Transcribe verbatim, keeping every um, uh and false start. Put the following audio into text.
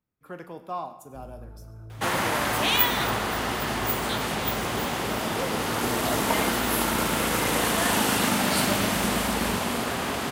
critical thoughts about others.